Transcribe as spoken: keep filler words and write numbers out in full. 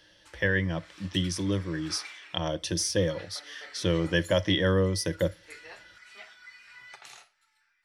pairing up these liveries uh, to sails. So they've got the arrows, they've got